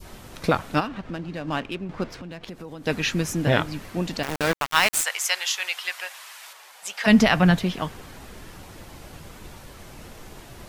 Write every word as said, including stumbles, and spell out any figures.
Klar. Ja, hat man die da mal eben kurz von der Klippe runtergeschmissen. Da ja. Sie wohnte da in Leuwe-Heiß, da ist ja eine schöne Klippe. Sie könnte aber natürlich auch